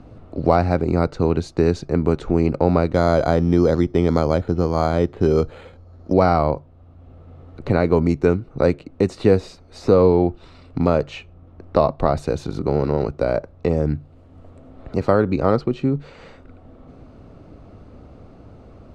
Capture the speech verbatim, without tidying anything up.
why haven't y'all told us this? In between, oh my God, I knew everything in my life is a lie, to, wow, can I go meet them? Like, it's just so much thought processes going on with that. And if I were to be honest with you,